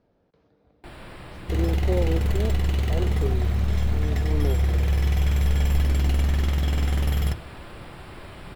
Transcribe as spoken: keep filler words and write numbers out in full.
Стрелковый клуб Антей.